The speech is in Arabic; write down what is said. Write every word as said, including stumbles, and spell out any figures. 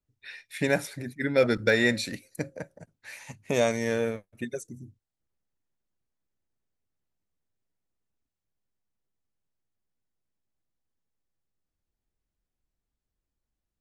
في ناس كتير ما بتبينش. يعني في ناس كتير.